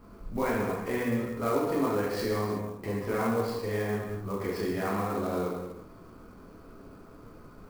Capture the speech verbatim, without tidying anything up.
Bueno, en la última lección entramos en lo que se llama la